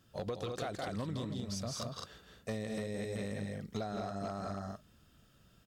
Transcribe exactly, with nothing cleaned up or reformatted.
הרבה יותר קל, כי הם לא מגיעים למוסך,